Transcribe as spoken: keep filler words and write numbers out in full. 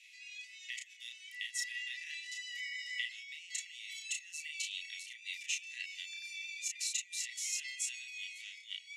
It's my patent. And on May twenty-eighth, twenty eighteen, I was given the official patent number six two six seven seven one five one.